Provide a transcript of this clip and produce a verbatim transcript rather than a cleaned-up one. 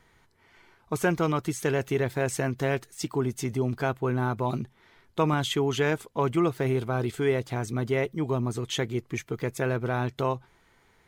A Szent Anna tiszteletére felszentelt Szikolicidium kápolnában Tamás József, a Gyulafehérvári főegyházmegye nyugalmazott segédpüspöke celebrálta.